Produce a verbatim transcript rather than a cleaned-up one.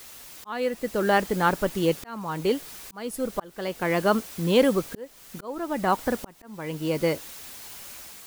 ஆயிரத்தி தொள்ளாயிரத்தி நாற்பத்தி எட்டாம் ஆண்டில் மைசூர் பல்கலைக்கழகம் நேருவுக்கு கௌரவ டாக்டர் பட்டம் வழங்கியது.